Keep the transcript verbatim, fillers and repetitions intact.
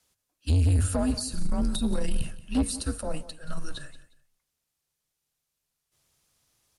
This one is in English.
He who fights and runs away lives to fight another day.